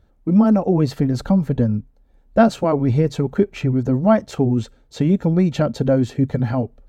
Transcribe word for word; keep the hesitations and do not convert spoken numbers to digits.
We might not always feel as confident. That's why we're here to equip you with the right tools so you can reach out to those who can help.